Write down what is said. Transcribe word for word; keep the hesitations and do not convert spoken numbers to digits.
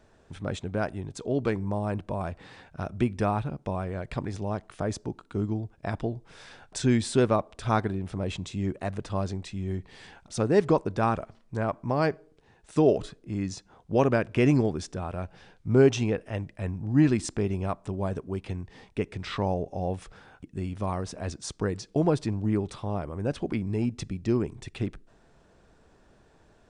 information about you, and it's all being mined by uh, big data, by uh, companies like Facebook, Google, Apple, to serve up targeted information to you, advertising to you. So they've got the data. Now, my thought is, what about getting all this data, merging it, and, and really speeding up the way that we can get control of the virus as it spreads, almost in real time? I mean, that's what we need to be doing to keep